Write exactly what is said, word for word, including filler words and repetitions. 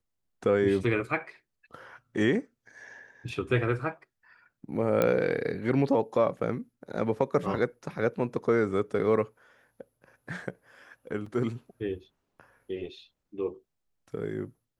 مش طيب. قلت لك هتضحك؟ ايه؟ مش قلت لك هتضحك؟ ما غير متوقع، فاهم؟ انا بفكر في اه. حاجات حاجات منطقية زي الطيارة. قلت له. ايش؟ ايش دور؟ طيب.